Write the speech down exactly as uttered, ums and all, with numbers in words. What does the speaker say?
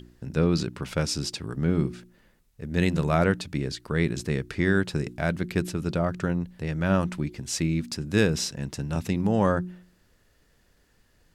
and those it professes to remove. Admitting the latter to be as great as they appear to the advocates of the doctrine, they amount, we conceive, to this and to nothing more,